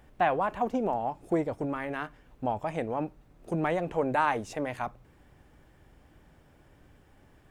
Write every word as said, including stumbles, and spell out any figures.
แต่ว่าเท่าที่หมอคุยกับคุณไม้นะหมอก็เห็นว่าคุณไม้ยังทนได้ใช่ไหมครับ